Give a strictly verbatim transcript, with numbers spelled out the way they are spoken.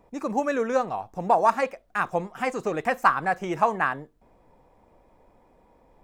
นี่คุณพูดไม่รู้เรื่องเหรอผมบอกว่าให้อ่ะผมให้สุดๆเลยแค่สามนาทีเท่านั้น